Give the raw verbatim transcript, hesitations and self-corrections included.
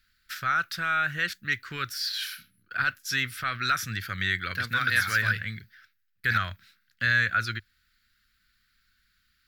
Vater, helft mir kurz, hat sie verlassen, die Familie, glaube ich. Da ne? Mit zwei Jahren. Genau. Ja. Äh, also